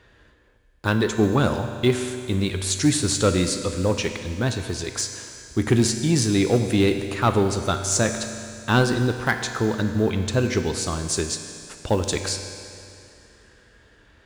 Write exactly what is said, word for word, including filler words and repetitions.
And it were well if, in the abstruser studies of logic and metaphysics, we could as easily obviate the cavils of that sect as in the practical and more intelligible sciences of politics.